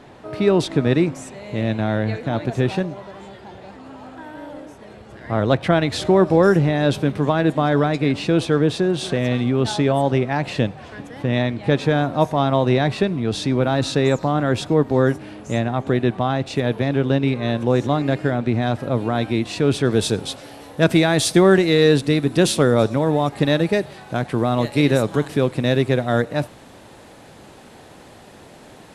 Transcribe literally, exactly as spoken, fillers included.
Appeals Committee in our competition. Our electronic scoreboard has been provided by Rygate Show Services, and you will see all the action and catch up on all the action. You'll see what I say up on our scoreboard, and operated by Chad Vanderlinde and Lloyd Longnecker on behalf of Rygate Show Services. F E I steward is David Disler of Norwalk, Connecticut. Doctor Ronald Gata of Brookfield, Connecticut, our F